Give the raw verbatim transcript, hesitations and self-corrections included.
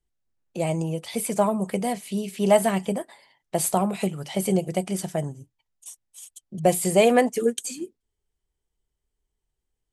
يعني تحسي طعمه كده في في لذعه كده، بس طعمه حلو، تحسي انك بتاكلي سفندي. بس زي ما انت قلتي.